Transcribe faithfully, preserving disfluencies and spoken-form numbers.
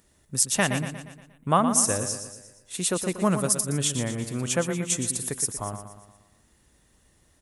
Miss Channing, Mama says she shall take one of us to the missionary meeting, whichever you choose to fix upon.